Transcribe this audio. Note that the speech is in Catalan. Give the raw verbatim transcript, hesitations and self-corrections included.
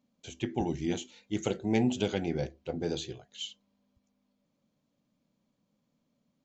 diverses tipologies i fragments de ganivet, també de sílex.